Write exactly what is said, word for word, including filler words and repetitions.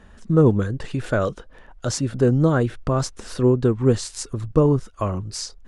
moment he felt as if the knife passed through the wrists of both arms.